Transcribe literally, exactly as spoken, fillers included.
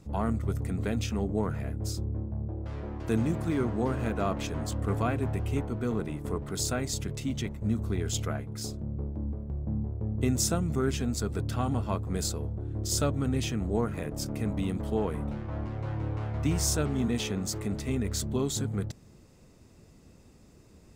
armed with conventional warheads. The nuclear warhead options provided the capability for precise strategic nuclear strikes. In some versions of the Tomahawk missile, submunition warheads can be employed. These submunitions contain explosive material